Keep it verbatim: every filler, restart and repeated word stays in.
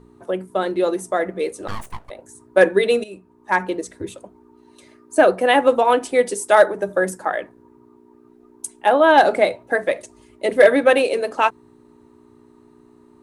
like fun, do all these spar debates and all these things. But reading the packet is crucial. So can I have a volunteer to start with the first card? Ella, okay, perfect. And for everybody in the class,